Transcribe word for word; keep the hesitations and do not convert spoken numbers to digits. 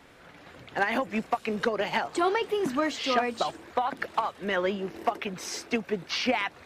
And I hope you fucking go to hell. Don't make things worse, George. Shut the fuck up, Millie, you fucking stupid chap.